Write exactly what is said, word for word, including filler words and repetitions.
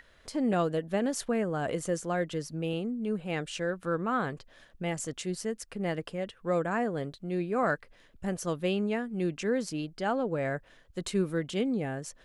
To know that Venezuela is as large as Maine, New Hampshire, Vermont, Massachusetts, Connecticut, Rhode Island, New York, Pennsylvania, New Jersey, Delaware, the two Virginias,